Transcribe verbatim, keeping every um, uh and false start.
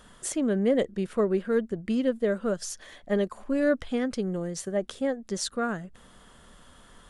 seem a minute before we heard the beat of their hoofs and a queer panting noise that I can't describe.